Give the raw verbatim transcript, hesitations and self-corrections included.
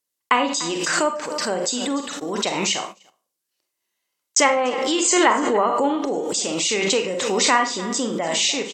埃及科普特基督徒斩首。在伊斯兰国公布显示这个屠杀行径的视